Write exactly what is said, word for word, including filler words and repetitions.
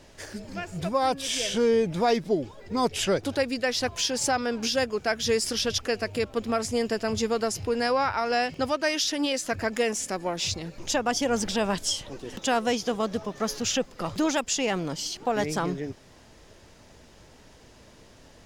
Dwa, trzy, dwa i pół, no trzy. Tutaj widać tak przy samym brzegu, tak, że jest troszeczkę takie podmarznięte tam, gdzie woda spłynęła, ale no woda jeszcze nie jest taka gęsta właśnie. Trzeba się rozgrzewać. Trzeba wejść do wody po prostu szybko. Duża przyjemność, polecam.